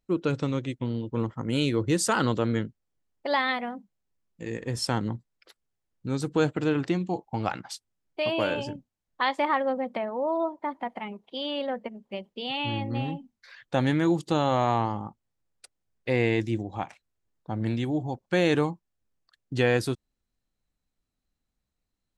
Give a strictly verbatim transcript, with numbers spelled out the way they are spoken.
Tú estás estando aquí con, con los amigos y es sano también, Claro, eh, es sano. No se puede perder el tiempo con ganas, no puede decir. sí. Haces algo que te gusta, estás tranquilo, te Ujú. entretiene. También me gusta eh, dibujar. También dibujo, pero ya eso